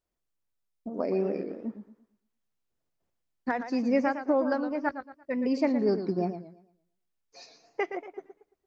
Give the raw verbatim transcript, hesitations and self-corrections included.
वही वही, हर चीज के साथ, प्रॉब्लम के साथ कंडीशन भी होती है।